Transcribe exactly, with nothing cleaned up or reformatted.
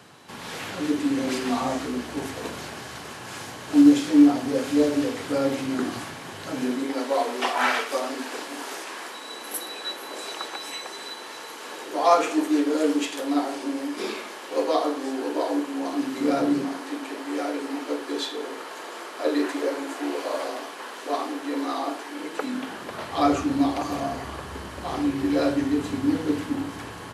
التي هي من معاقل الكفر أن يجتمع بأكلاب أكبادنا الذين بعضوا عن طعام وعاشوا في بلد اجتماعهم وبعدوا وبعدوا عن ديارهم عن تلك الديار المقدسة التي ألفوها وعن الجماعات التي عاشوا معها وعن البلاد التي نبتوا